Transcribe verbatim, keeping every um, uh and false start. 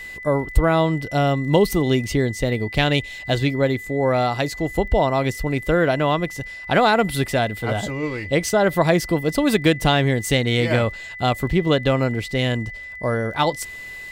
around um, most of the leagues here in San Diego County as we get ready for uh, high school football on August twenty-third. I know I'm ex- I know Adam's excited for that. Absolutely. Excited for high school. It's always a good time here in San Diego yeah. uh, for people that don't understand or are out